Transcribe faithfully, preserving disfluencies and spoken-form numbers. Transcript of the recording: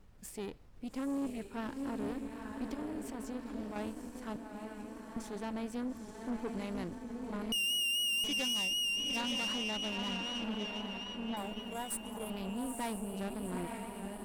लोगोसे बिथांनि बिफा आरो बिथांनि सासे फंबाय सुजानायजों बुंफबनायमोन। मानो सिगाङाव रां बाहायलाबायनाय उनाव राज बिग्रायनायनि दाय हमजादोंमोन।